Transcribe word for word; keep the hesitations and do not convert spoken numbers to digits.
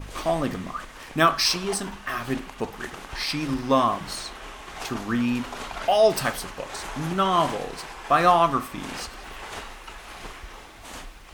colleague of mine. Now, she is an avid book reader. She loves to read all types of books, novels, biographies,